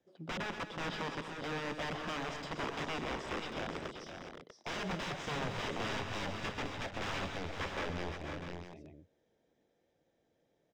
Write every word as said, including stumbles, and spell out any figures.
Better potentials of error that harms to the other message. I'm not saying that we have different technologies that we're using.